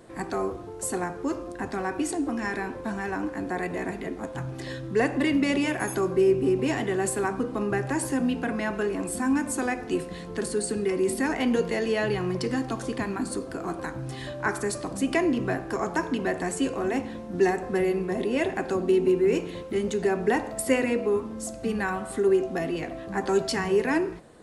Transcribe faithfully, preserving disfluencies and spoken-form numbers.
atau selaput atau lapisan penghalang, penghalang antara darah dan otak. Blood-brain barrier atau B B B adalah selaput pembatas semi-permeable yang sangat selektif, tersusun dari sel endotelial yang mencegah toksikan masuk ke otak. Akses toksikan ke otak dibatasi oleh blood-brain barrier atau B B B dan juga blood cerebrospinal fluid barrier atau cairan